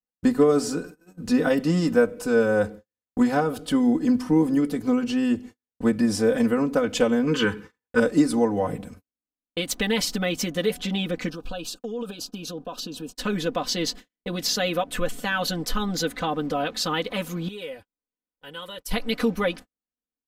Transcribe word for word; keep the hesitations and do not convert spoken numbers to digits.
because the idea that uh, we have to improve new technology with this uh, environmental challenge uh, is worldwide. It's been estimated that if Geneva could replace all of its diesel buses with Tosa buses, it would save up to a thousand tonnes of carbon dioxide every year. Another technical break